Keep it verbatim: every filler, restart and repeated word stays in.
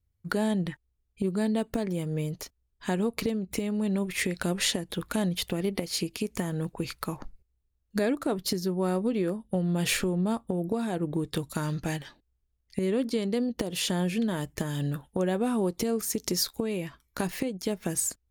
Uganda Uganda Parliament hariho kiromita emwe n'obucweka bushatu kandi nikitwara edakiika itaano kuhikaho. Garuka bukizi bwa buryo omu mashuuma ogwa aha ruguuto Kampala. Rero ogyende emita rushanju n'ataano oraba Hotel City Square Cafe Javas